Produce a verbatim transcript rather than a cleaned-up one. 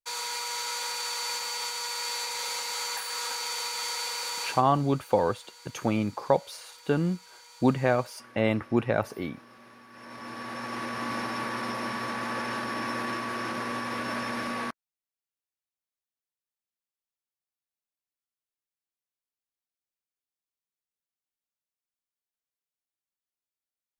Charnwood Forest between Cropston Woodhouse and Woodhouse E.